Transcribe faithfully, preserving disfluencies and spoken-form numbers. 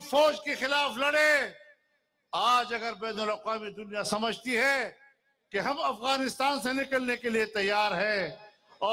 फौज के खिलाफ लड़े। आज अगर बैनुल अक़वामी दुनिया समझती है कि हम अफगानिस्तान से निकलने के लिए तैयार है